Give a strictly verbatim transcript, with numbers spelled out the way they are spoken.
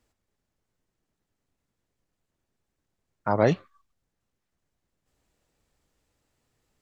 हाँ भाई।